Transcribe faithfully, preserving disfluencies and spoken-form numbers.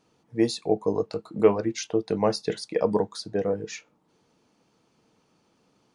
Весь околоток говорит, что ты мастерски оброк собираешь.